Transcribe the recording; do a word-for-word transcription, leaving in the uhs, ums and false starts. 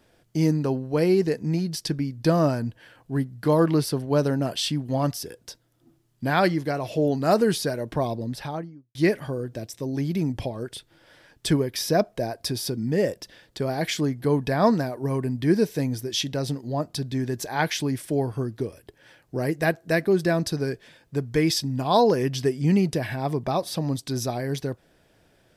in the way that needs to be done, regardless of whether or not she wants it. Now you've got a whole nother set of problems. How do you get her, that's the leading part, to accept that, to submit, to actually go down that road and do the things that she doesn't want to do that's actually for her good, right? That that goes down to the, the base knowledge that you need to have about someone's desires, their